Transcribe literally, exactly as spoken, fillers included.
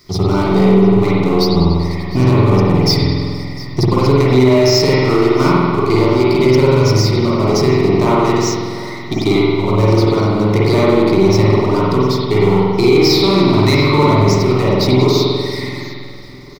Personal de documentos, ¿no? Y de la conexión. Después tenía ese problema porque ya vi que esta transición no aparece de tablets y que ponerles para un teclado y que ya sean como laptops, pero eso, el manejo, la gestión de archivos,